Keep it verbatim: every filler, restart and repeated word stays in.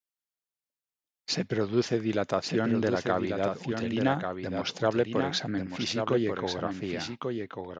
Se produce dilatación Se produce de la cavidad uterina, cavidad demostrable uterina, por examen físico y ecografía.